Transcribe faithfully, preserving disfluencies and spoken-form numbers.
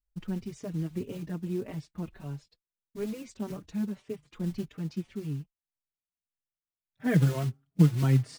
twenty-seven of the A W S podcast, released on October fifth, twenty twenty-three. Hey everyone, we've made